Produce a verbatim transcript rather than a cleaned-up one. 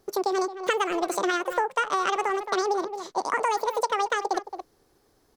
Çünkü hani tam zamanlı bir dışarı hayatı, soğukta e, arabada olmak istemeyebilirim. E, dolayısıyla sıcak havayı tercih edip